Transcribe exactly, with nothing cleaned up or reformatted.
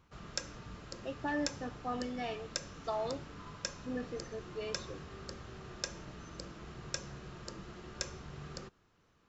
It got its performing name, Soul Music Association.